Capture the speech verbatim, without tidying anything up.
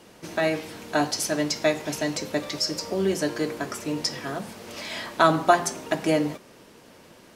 five uh, to seventy-five percent effective, so it's always a good vaccine to have. Um, but again,